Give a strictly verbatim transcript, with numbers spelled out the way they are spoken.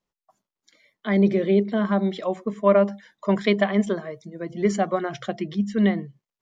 Einige Redner haben mich aufgefordert, konkrete Einzelheiten über die Lissabonner Strategie zu nennen.